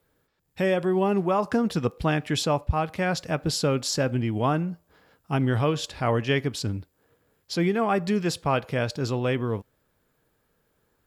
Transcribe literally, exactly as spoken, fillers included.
Hey everyone, welcome to the Plant Yourself Podcast, episode seventy-one. I'm your host, Howard Jacobson. So you know, I do this podcast as a labor of